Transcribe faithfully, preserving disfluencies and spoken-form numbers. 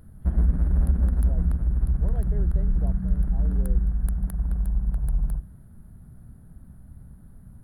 One of my favorite things about playing in Hollywood